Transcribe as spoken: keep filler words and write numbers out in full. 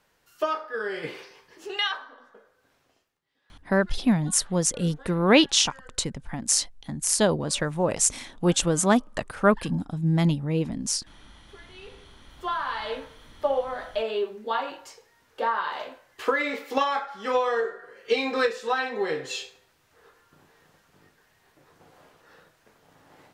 Fuckery! No! Her appearance was a great shock to the prince, and so was her voice, which was like the croaking of many ravens. Pretty fly for a white guy. Pre-flock your English language.